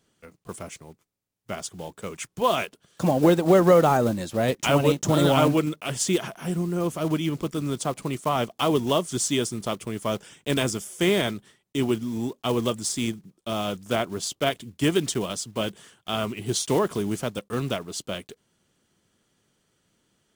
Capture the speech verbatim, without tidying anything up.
professional basketball coach. But come on, where the, where Rhode Island is, right? twenty, I would, twenty-one I wouldn't. I see. I, I don't know if I would even put them in the top twenty-five. I would love to see us in the top twenty-five, and as a fan, it would. I would love to see uh, that respect given to us. But um, historically, we've had to earn that respect.